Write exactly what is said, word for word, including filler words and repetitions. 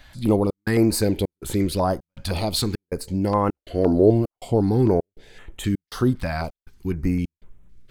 you know, one of the main symptoms, it seems like, to have something that's non-hormonal to treat that would be